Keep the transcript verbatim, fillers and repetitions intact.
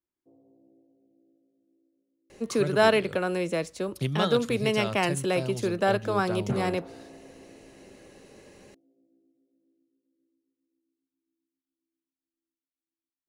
ചുരിദാർ എടുക്കണം എന്ന് വിചാരിച്ചു. അതും പിന്നെ ഞാൻ ക്യാൻസൽ ആക്കി. ചുരിദാർക്ക് വാങ്ങിയിട്ട് ഞാൻ